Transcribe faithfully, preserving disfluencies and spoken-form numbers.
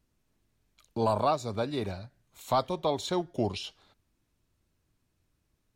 La Rasa de Llera fa tot el seu curs.